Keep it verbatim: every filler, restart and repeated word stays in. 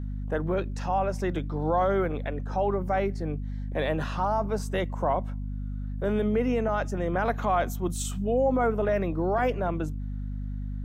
that work tirelessly to grow and, and cultivate and, and, and harvest their crop. Then the Midianites and the Amalekites would swarm over the land in great numbers.